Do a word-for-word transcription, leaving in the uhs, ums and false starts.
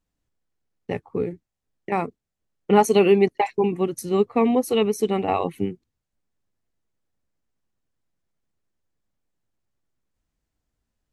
Sehr cool. Ja. Und hast du dann irgendwie einen Zeitraum, wo du zurückkommen musst, oder bist du dann da offen?